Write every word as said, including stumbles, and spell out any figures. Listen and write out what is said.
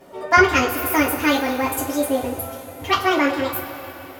Biomechanics is the science of how your body works to produce movement. Correct running biomechanics